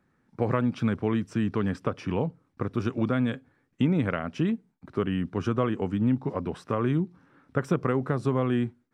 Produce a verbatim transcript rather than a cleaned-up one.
pohraničnej polícii to nestačilo, pretože údajne iní hráči, ktorí požiadali o výnimku a dostali ju, tak sa preukazovali